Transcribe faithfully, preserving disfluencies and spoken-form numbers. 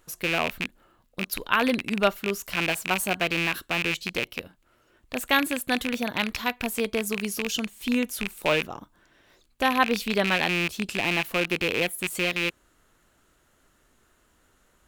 gelaufen und zu allem Überfluss kam das Wasser bei den Nachbarn durch die Decke. Das Ganze ist natürlich an einem Tag passiert, der sowieso schon viel zu voll war. Da habe ich wieder mal an den Titel einer Folge der Ärzte-Serie